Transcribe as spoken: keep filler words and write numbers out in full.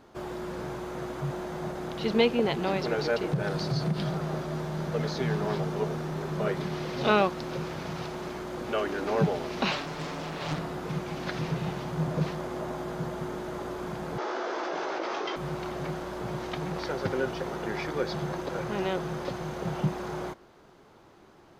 She's making that noise when I was at the dentist's. Let me see your normal. Over. Bite. Oh. No, your normal one. Sounds like a little chipmunk. Your shoelace. I know.